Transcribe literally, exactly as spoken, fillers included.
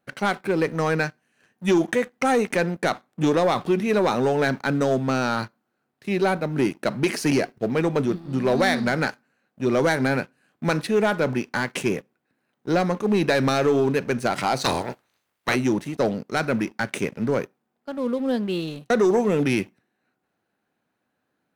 คลาดเคลื่อนเล็กน้อยนะอยู่ใกล้ๆกันกับอยู่ระหว่างพื้นที่ระหว่างโรงแรมอโนมาที่ลาดดำริกับบิ๊กซีอ่ะผมไม่รู้มันอยู่อยู่ละแวกนั้นอ่ะอยู่ละแวกนั้นอ่ะมันชื่อลาดดำริอาร์เคดแล้วมันก็มีไดมารูเนี่ยเป็นสาขาสองไปอยู่ที่ตรงลาดดำริอาร์เคดนั้นด้วยก็ดูรุ่งเรืองดีก็ดูรุ่งเรืองดี